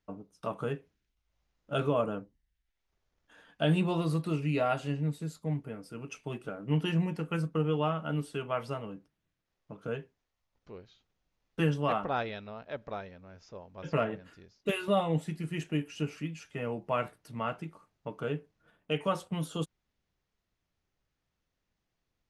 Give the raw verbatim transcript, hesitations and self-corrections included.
Ok? Agora, a nível das outras viagens, não sei se compensa, eu vou-te explicar. Não tens muita coisa para ver lá, a não ser bares à noite, ok? Pois. Tens É lá, praia, não é? É praia, não é só, é praia, basicamente isso. tens lá um sítio fixe para ir com os teus filhos, que é o parque temático, ok? É quase como se fosse